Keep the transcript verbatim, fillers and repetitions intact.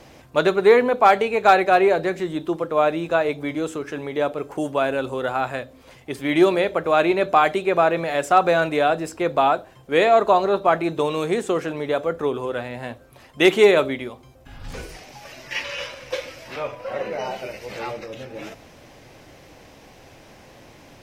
मध्य प्रदेश में पार्टी के कार्यकारी अध्यक्ष जीतू पटवारी का एक वीडियो सोशल मीडिया पर खूब वायरल हो रहा है। इस वीडियो में पटवारी ने पार्टी के बारे में ऐसा बयान दिया जिसके बाद वे और कांग्रेस पार्टी दोनों ही सोशल मीडिया पर ट्रोल हो रहे हैं। देखिए यह वीडियो।